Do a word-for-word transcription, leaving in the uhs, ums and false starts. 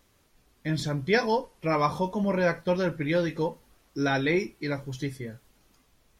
En Santiago trabajó como redactor del periódico "La Ley y la Justicia".